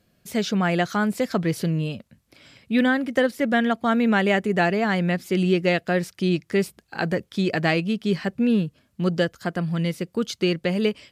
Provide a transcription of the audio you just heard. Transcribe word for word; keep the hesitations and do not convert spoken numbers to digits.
से शुमाइला खान से खबरें सुनिए। यूनान की तरफ से बैनुल-अक़वामी मालियाती इदारे आई एम एफ से लिए गए कर्ज की किस्त अद, की अदायगी की हतमी मुद्दत ख़त्म होने से कुछ देर पहले